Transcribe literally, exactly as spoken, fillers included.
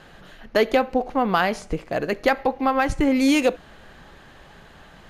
Daqui a pouco uma Master, cara. Daqui a pouco uma Master liga.